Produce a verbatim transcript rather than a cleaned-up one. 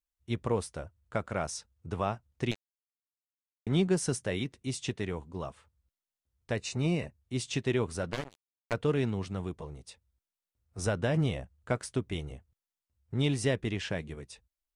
И просто, как раз, два, три. Книга состоит из четырех глав. Точнее, из четырех заданий, которые нужно выполнить. Задания, как ступени. Нельзя перешагивать.